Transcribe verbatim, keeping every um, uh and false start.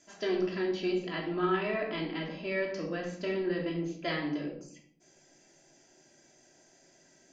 Western countries admire and adhere to Western living standards.